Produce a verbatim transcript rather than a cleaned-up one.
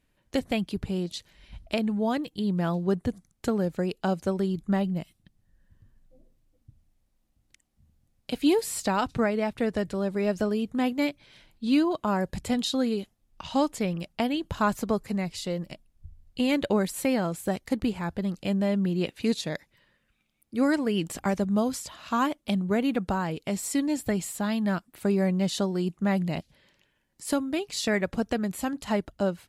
the thank you page, and one email with the delivery of the lead magnet. If you stop right after the delivery of the lead magnet, you are potentially halting any possible connection and or sales that could be happening in the immediate future. Your leads are the most hot and ready to buy as soon as they sign up for your initial lead magnet. So make sure to put them in some type of